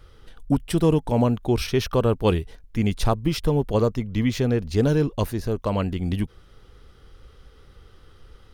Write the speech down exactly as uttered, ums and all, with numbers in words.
উচ্চতর command course শেষ করার পরে, তিনি ছাব্বিশতম পদাতিক ডিভিশনের জেনারেল অফিসার কমান্ডিং নিযুক্ত হন।